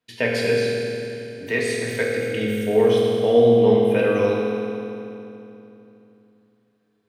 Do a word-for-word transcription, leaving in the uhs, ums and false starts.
Texas, this effectively forced all non-federal